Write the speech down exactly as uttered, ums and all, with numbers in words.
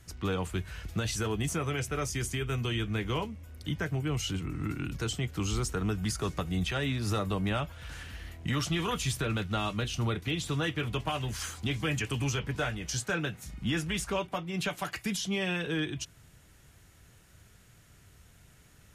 z play-offy nasi zawodnicy. Natomiast teraz jest jeden do jednego i tak mówią też niektórzy, że Stelmet blisko odpadnięcia i z Radomia już nie wróci Stelmet na mecz numer pięć. To najpierw do panów niech będzie to duże pytanie. Czy Stelmet jest blisko odpadnięcia faktycznie? Czy